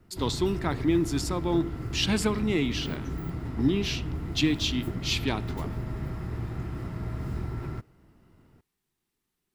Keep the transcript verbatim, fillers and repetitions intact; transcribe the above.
w stosunkach między sobą przezorniejsze niż dzieci światła.